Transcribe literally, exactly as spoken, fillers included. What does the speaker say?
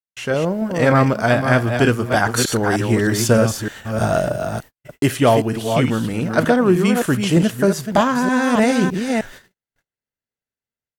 show, and I'm, I have a bit of a backstory here, so uh, if y'all would humor me, I've got a review for Jennifer's Body.